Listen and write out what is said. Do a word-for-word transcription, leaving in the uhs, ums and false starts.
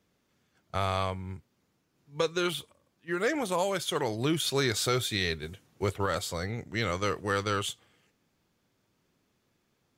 Um, but there's, your name was always sort of loosely associated with wrestling, you know, there, where there's